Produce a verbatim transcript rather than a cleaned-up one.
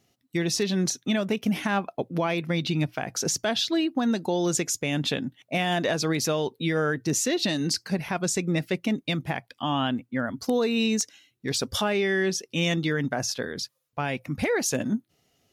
Your decisions, you know, they can have wide-ranging effects, especially when the goal is expansion. And as a result, your decisions could have a significant impact on your employees, your suppliers, and your investors. By comparison,